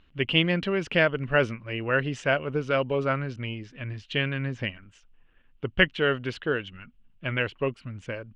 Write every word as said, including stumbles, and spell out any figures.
They came into his cabin presently, where he sat with his elbows on his knees and his chin in his hands, the picture of discouragement, and their spokesman said,